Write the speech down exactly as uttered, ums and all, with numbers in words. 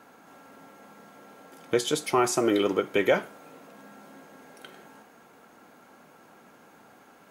Let's just try something a little bit bigger.